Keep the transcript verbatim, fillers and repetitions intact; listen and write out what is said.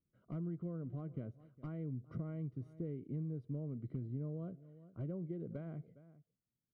I'm recording a podcast. I am trying to stay in this moment because you know what? I don't get it back.